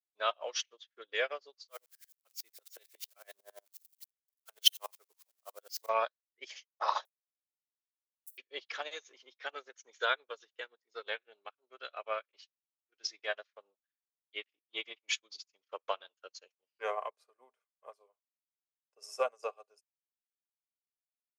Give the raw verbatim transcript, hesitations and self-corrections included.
nach Ausschluss für Lehrer sozusagen, hat sie tatsächlich eine eine Strafe bekommen. Aber das war ich ah, ich ich kann jetzt ich ich kann das jetzt nicht sagen, was ich gerne mit dieser Lehrerin machen würde, aber ich würde sie gerne von jeg jeglichem Schulsystem verbannen tatsächlich. Ja, absolut. Also, das ist eine Sache, das